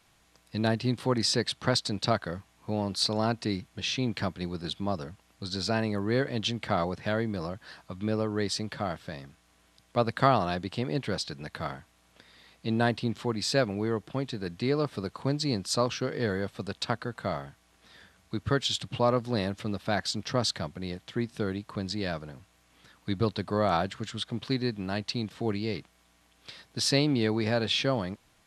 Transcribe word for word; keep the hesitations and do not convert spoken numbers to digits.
In nineteen forty-six, Preston Tucker, who owned Salanti Machine Company with his mother, was designing a rear-engine car with Harry Miller of Miller Racing Car fame. Brother Carl and I became interested in the car. In nineteen forty-seven, we were appointed a dealer for the Quincy and South Shore area for the Tucker car. We purchased a plot of land from the Faxon Trust Company at three thirty Quincy Avenue. We built a garage, which was completed in nineteen forty-eight. The same year, we had a showing